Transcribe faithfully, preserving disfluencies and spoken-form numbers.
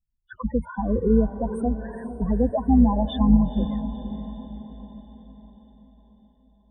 قصص حقيقية بتحصل وحاجات احنا منعرفش عنها حاجة.